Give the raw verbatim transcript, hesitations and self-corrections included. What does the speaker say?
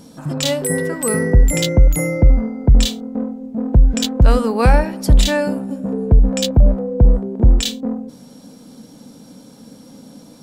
forget the word, though the words are true.